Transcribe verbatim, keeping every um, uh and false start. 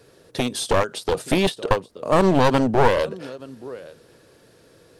starts the Feast of Unleavened Bread.